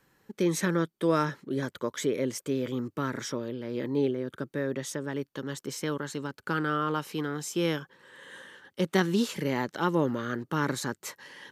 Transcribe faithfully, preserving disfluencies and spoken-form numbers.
Tin sanottua jatkoksi Elstirin parsoille ja niille, jotka pöydässä välittömästi seurasivat Canal Financière, että vihreät avomaan parsat